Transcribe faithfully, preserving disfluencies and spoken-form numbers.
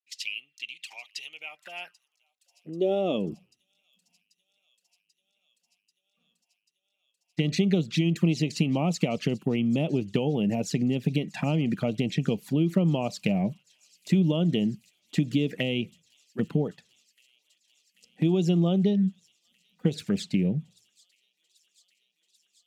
sixteen. Did you talk to him about that? No. Danchenko's June twenty sixteen Moscow trip, where he met with Dolan, had significant timing because Danchenko flew from Moscow to London to give a report. Who was in London? Christopher Steele.